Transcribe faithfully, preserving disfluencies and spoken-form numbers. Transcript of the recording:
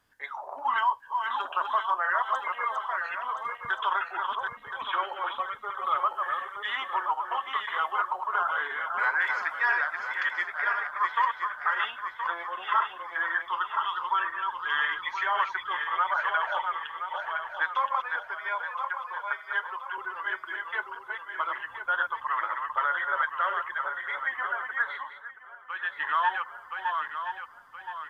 En julio hizo el traspaso a la gran mayoría de estos recursos y por los montos que algunas comunas la ley señala que tienen que dar resortes, ahí se demoró más que estos recursos se fueron iniciados estos programas en agosto. De todas maneras teníamos septiembre, octubre, noviembre y diciembre para ejecutar estos programas. Para mí es lamentable que en el mil millones de pesos no hayan llegado, no hayan llegado, no hayan llegado.